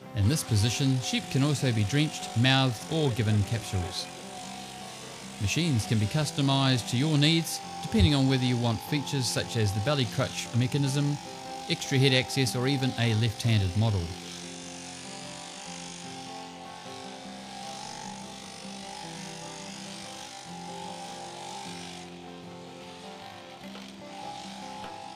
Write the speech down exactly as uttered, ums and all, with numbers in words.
In this position, sheep can also be drenched, mouthed or given capsules. Machines can be customised to your needs depending on whether you want features such as the belly crutch mechanism, extra head access or even a left-handed model.